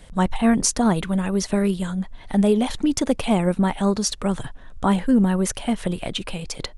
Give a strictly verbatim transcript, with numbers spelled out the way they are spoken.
My parents died when I was very young, and they left me to the care of my eldest brother, by whom I was carefully educated.